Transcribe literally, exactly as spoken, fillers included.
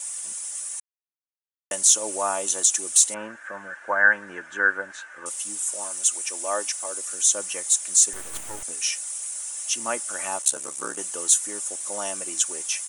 and so wise as to abstain from requiring the observance of a few forms which a large part of her subjects considered as popish, she might perhaps have averted those fearful calamities which,